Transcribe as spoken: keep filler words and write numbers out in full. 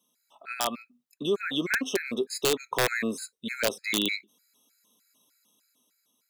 Um, you you mentioned stablecoins, U S D.